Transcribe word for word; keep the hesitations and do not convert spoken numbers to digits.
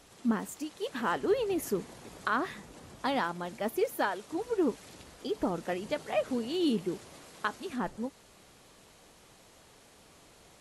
মাছটি কি ভালো এনেছো। আহ, আর আমার গাছের চাল কুমড়ো, এই তরকারিটা প্রায় হয়েই এলো। আপনি হাত মুখ